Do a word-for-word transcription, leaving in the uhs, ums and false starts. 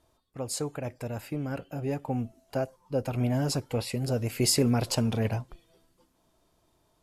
Però el seu caràcter efímer havia comportat determinades actuacions de difícil marxa enrere.